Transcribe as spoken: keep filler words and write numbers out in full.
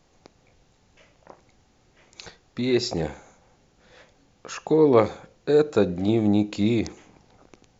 песня школа это дневники